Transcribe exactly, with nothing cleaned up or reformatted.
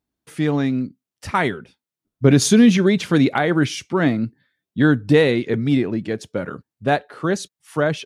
feeling tired. But as soon as you reach for the Irish Spring, your day immediately gets better. That crisp, fresh